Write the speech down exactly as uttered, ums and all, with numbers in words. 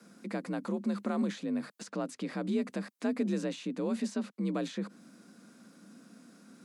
как на крупных промышленных, складских объектах, так и для защиты офисов, небольших